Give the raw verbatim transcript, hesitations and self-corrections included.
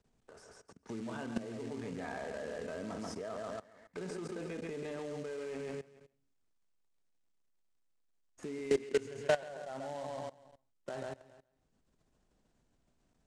Entonces fuimos al médico porque ya era, era demasiado. Resulta que tiene un bebé. Sí, entonces estamos...